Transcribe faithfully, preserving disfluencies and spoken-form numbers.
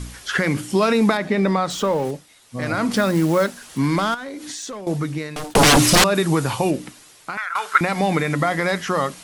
came flooding back into my soul. And I'm telling you what, my soul began to be flooded with hope. I had hope in that moment in the back of that truck.